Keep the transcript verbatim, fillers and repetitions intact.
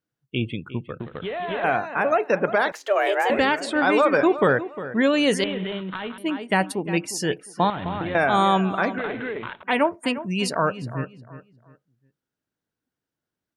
Agent Cooper. Agent Cooper. Yeah. yeah, I like that. The backstory, right? The backstory of Agent Cooper. Cooper really is, and I think that's what makes it fun. Yeah, um, I agree. I don't think these are.